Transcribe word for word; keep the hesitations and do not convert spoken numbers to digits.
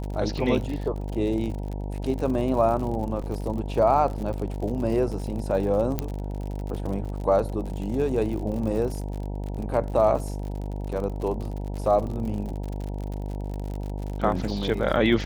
Mas como nem... eu disse, eu fiquei, fiquei também lá no, na questão do teatro, né? Foi tipo um mês, assim, ensaiando, praticamente quase todo dia, e aí um mês em cartaz, que era todo sábado e domingo. Ah, faz sentido. Aí o,